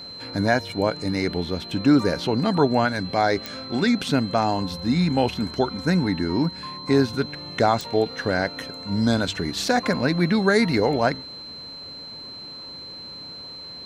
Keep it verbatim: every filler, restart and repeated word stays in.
And that's what enables us to do that. So number one, and by leaps and bounds, the most important thing we do is the gospel tract ministry. Secondly, we do radio like